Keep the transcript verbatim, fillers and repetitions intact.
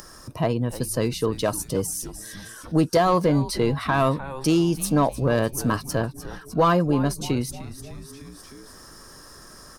campaigner for social justice. We delve into how deeds, not words, matter, why we must choose